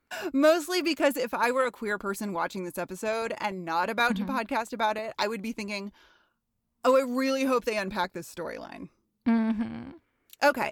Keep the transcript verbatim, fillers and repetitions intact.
Mostly because if I were a queer person watching this episode and not about mm-hmm. to podcast about it, I would be thinking, oh, I really hope they unpack this storyline. Mm-hmm. Okay,